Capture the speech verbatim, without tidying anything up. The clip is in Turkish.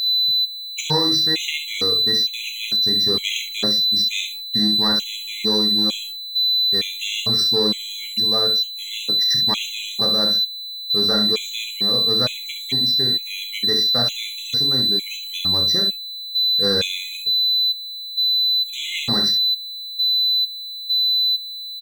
O işte seçiyor. Büyük maç oynuyor. Hırslı oyuncular küçük maç kadar özen gösteriyor. Özellikle işte Beşiktaş'ın izlediği maçı. Ee, maç